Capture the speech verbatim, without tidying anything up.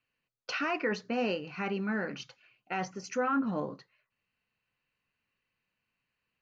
Tigers Bay had emerged as the stronghold.